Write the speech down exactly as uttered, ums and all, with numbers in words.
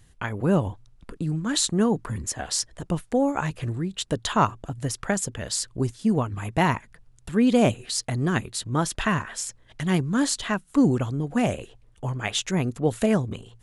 I will, but you must know, Princess, that before I can reach the top of this precipice with you on my back, three days and nights must pass, and I must have food on the way, or my strength will fail me.